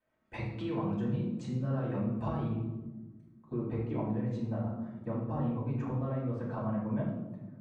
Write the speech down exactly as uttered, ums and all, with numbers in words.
백기 왕전이 진나라 연파임, 그 백기 왕전이 진나라, 연파임, 거긴 조나라인 것을 감안해 보면